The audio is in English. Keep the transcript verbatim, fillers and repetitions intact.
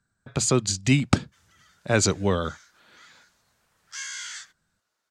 episodes deep, as it were.